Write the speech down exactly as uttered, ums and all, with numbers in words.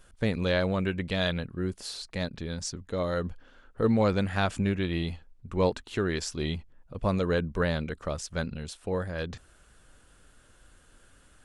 Faintly I wondered again at Ruth's scantiness of garb. Her more than half nudity dwelt curiously upon the red brand across Ventnor's forehead.